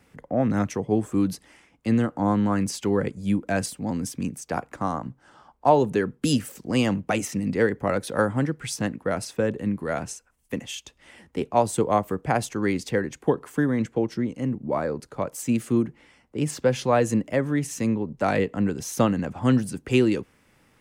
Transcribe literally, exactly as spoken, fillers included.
all natural whole foods in their online store at u s wellness meats dot com. All of their beef, lamb, bison, and dairy products are one hundred percent grass-fed and grass-finished. They also offer pasture-raised heritage pork, free-range poultry, and wild-caught seafood. They specialize in every single diet under the sun and have hundreds of paleo,